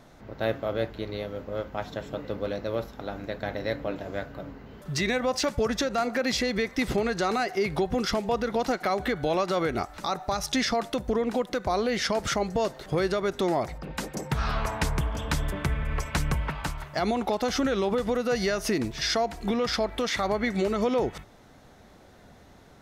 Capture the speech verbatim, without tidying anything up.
কোথায় পাবে কি নিয়মে পাবে পাঁচটা শর্ত বলে দেবো, সালাম দিয়ে কাটিয়ে দিয়ে কলটা ব্যাক করো। জিনের বাদশা পরিচয় দানকারী সেই ব্যক্তি ফোনে জানায় এই গোপন সম্পদের কথা কাউকে বলা যাবে না, আর পাঁচটি শর্ত পূরণ করতে পারলেই সব সম্পদ হয়ে যাবে তোমার। এমন কথা শুনে লোভে পড়ে যায় ইয়াসিন। সবগুলো শর্ত স্বাভাবিক মনে হলেও